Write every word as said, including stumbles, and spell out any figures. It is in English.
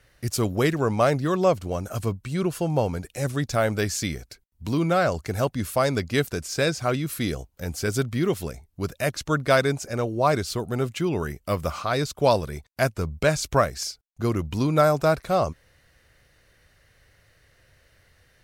It's a way to remind your loved one of a beautiful moment every time they see it. Blue Nile can help you find the gift that says how you feel and says it beautifully, with expert guidance and a wide assortment of jewelry of the highest quality at the best price. Go to Blue Nile dot com.